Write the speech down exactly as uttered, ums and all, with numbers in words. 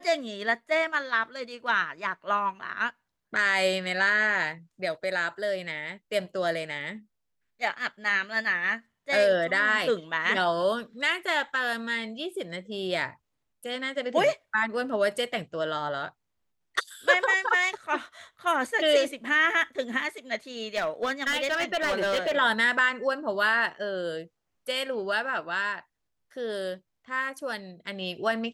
อย่างงี้แล้วเจ้มันรับเลยดีกว่าอยากลองละไปไหมล่ะเดี๋ยวไปรับเลยนะเตรียมตัวเลยนะเดี๋ยวอาบน้ำแล้วนะเจ้เออได้อีกชั่วโมงถึงไหมเดี๋ยวน่าจะประมาณยี่สิบนาทีอ่ะเจ๊น่าจะไปถึงอุ้ยบ้านอ้วนเพราะว่าเจ๊แต่งตัวรอแล้วไม่ไม่ไม่ขอขอสักคือสี่สิบห้าถึงห้าสิบนาทีเดี๋ยวอ้วนยังไม่ไม่ได้ก็ไม่แต่งเป็นไรตัวเดี๋ยวเจ๊เลยไปรอหน้าบ้านอ้วนเพราะว่าเออเจ๊รู้ว่าแบบว่าคือถ้าชวนอันนี้อ้วนไม่